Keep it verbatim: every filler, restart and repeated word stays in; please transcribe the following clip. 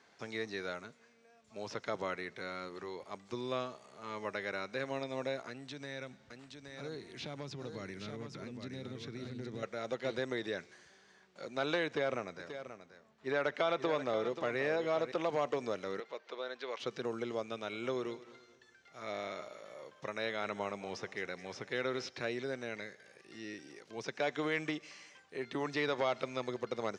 സംഗീതം ചെയ്തതാണ്. മൂസക്ക പാടിയിട്ട് ഒരു അബ്ദുള്ള വടകര, അദ്ദേഹമാണ് നമ്മുടെ അഞ്ചു നേരം അഞ്ചു നേരം ഷാബാസ് കൂടെ പാടിയിരുന്നു. അഞ്ചു നേരം ഷെരീഫിൻ്റെ ഒരു പാട്ട്, അതൊക്കെ അദ്ദേഹം എഴുതിയാണ്. നല്ല എഴുത്തുകാരനാണ് അദ്ദേഹം. ഇത് ഇടക്കാലത്ത് വന്ന ഒരു പഴയ കാലത്തുള്ള പാട്ടൊന്നുമല്ല, ഒരു പത്ത് പതിനഞ്ച് വർഷത്തിനുള്ളിൽ വന്ന നല്ലൊരു പ്രണയഗാനമാണ് മൂസക്കയുടെ. മൂസക്കയുടെ ഒരു സ്റ്റൈല് തന്നെയാണ് ഈ മൂസക്കാക്ക് വേണ്ടി ട്യൂൺ ചെയ്ത പാട്ടെന്ന് നമുക്ക് പെട്ടെന്ന് മനസ്സിലാക്കാം.